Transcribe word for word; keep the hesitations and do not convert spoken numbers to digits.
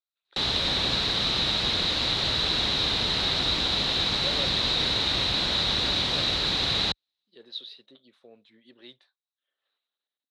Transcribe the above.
Il y a des sociétés qui font du hybride.